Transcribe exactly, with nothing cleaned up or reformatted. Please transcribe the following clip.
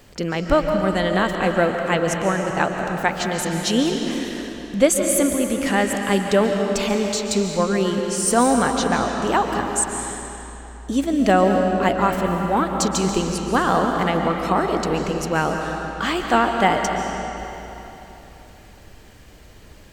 In my book, More Than Enough, I wrote, I was born without the perfectionism gene. This is simply because I don't tend to worry so much about the outcomes. Even though I often want to do things well, and I work hard at doing things well, I thought that